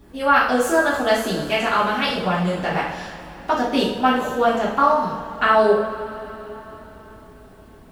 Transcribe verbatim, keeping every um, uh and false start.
พี่ว่าเออเสื้อมันคนละสีแกจะเอามาให้อีกวันนึงแต่แบบปกติมันควรจะต้องเอา